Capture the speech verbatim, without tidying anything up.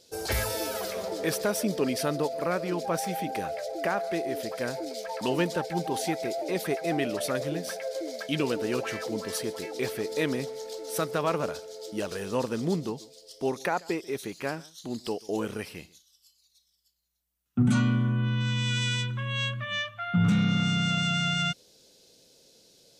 Está sintonizando Radio Pacífica, K P F K, noventa punto siete F M Los Ángeles y noventa y ocho punto siete F M Santa Bárbara y alrededor del mundo por K P F K punto org.